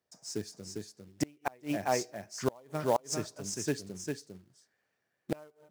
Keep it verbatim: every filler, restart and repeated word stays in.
system, system, D A S, driver, driver system, system, systems. Now,